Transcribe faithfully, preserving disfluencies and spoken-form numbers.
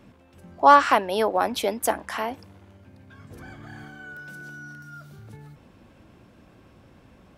花还没有完全展开。